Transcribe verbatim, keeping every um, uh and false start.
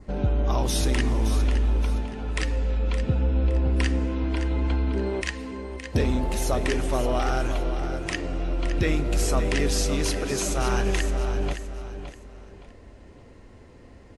I'll sing on. Tem que saber falar, tem que saber se expressar.